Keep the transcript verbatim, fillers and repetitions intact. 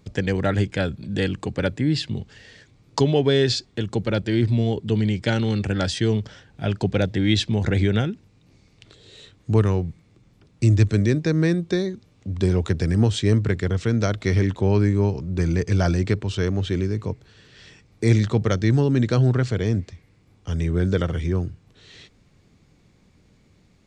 neurálgica del cooperativismo. ¿Cómo ves el cooperativismo dominicano en relación al cooperativismo regional? Bueno, independientemente de lo que tenemos siempre que refrendar, que es el código de le la ley que poseemos y el IDECOP, el cooperativismo dominicano es un referente a nivel de la región.